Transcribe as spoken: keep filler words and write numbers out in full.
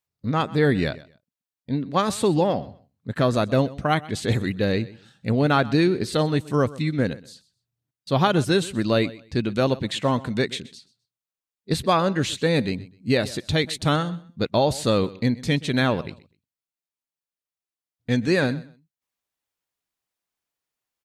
I'm not there yet. And why so long? Because I don't practice every day. And when I do, it's only for a few minutes. So how does this relate to developing strong convictions? It's by understanding, yes, it takes time, but also intentionality. And then